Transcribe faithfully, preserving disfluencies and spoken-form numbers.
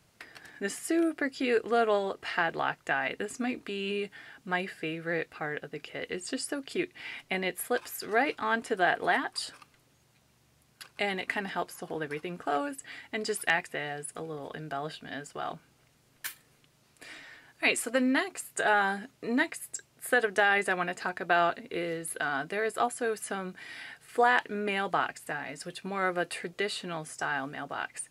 This super cute little padlock die. This might be my favorite part of the kit. It's just so cute. And it slips right onto that latch. And it kind of helps to hold everything closed and just acts as a little embellishment as well. Alright, so the next, uh, next set of dies I want to talk about is uh, there is also some flat mailbox dies, which are more of a traditional style mailbox.